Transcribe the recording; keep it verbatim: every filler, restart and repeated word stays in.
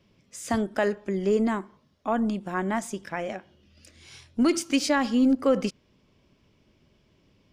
संकल्प लेना और निभाना सिखाया। मुझ दिशाहीन को दिशा